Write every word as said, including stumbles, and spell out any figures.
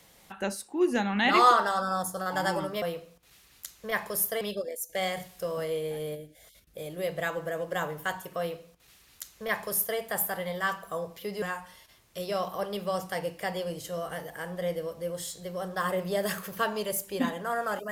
Scusa, non eri con... No, no, no, no, sono andata con lo Ah, mio, poi mi ha costretto un amico che è esperto e, e lui è bravo, bravo, bravo. Infatti poi mi ha costretta a stare nell'acqua un più di un'ora e io ogni volta che cadevo dicevo, "Ah, Andrea, devo, devo sc- devo andare via da qui, fammi respirare. No, no, no, rimani